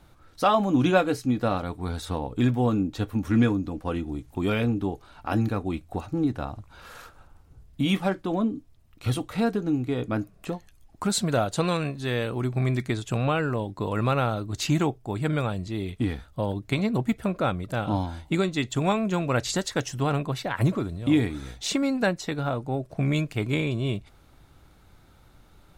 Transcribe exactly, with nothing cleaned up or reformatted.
싸움은 우리가 하겠습니다라고 해서 일본 제품 불매운동 벌이고 있고 여행도 안 가고 있고 합니다. 이 활동은 계속 해야 되는 게 맞죠? 그렇습니다. 저는 이제 우리 국민들께서 정말로 그 얼마나 그 지혜롭고 현명한지 예. 어, 굉장히 높이 평가합니다. 어. 이건 이제 중앙정부나 지자체가 주도하는 것이 아니거든요. 예, 예. 시민단체가 하고 국민 개개인이